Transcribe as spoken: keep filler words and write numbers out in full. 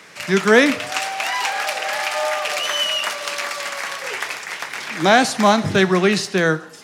You agree? Last month, they released their